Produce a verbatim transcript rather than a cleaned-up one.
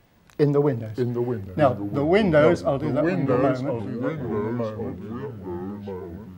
In the windows. In the windows. Now, the windows, I'll do that in a moment.